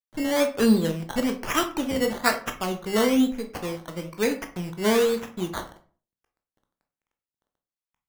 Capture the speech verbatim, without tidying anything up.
Towards England, but is captivated hearts by glowing pictures of a great and glorious future.